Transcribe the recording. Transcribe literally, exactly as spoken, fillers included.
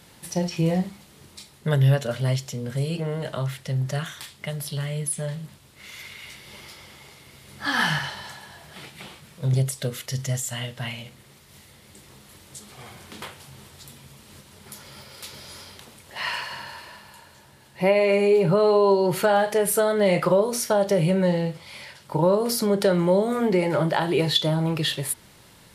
Ist das hier? Man hört auch leicht den Regen auf dem Dach, ganz leise. Und jetzt duftet der Salbei. Hey ho, Vater Sonne, Großvater Himmel, Großmutter Mondin und all ihr Sternengeschwister.